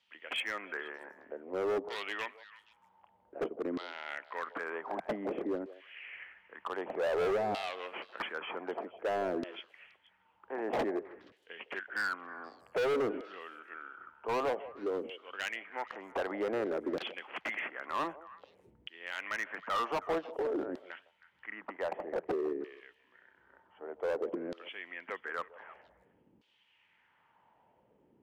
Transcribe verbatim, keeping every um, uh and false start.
aplicación de, del nuevo código, la Suprema Corte de Justicia, el Colegio de Abogados, la Asociación de Fiscales, es decir, este, um, todos, los, los, todos los, los organismos que intervienen en la aplicación de justicia, ¿no? Que han manifestado su apoyo, bueno, hay unas críticas, este, sobre todo a cuestiones de procedimiento, pero